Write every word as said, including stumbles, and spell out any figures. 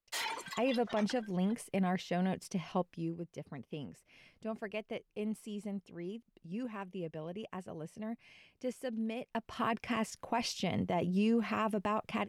I have a bunch of links in our show notes to help you with different things. Don't forget that in season three, you have the ability as a listener to submit a podcast question that you have about cat